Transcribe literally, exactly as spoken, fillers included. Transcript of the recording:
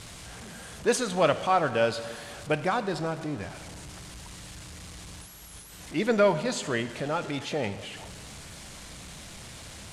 This is what a potter does, but God does not do that. Even though history cannot be changed,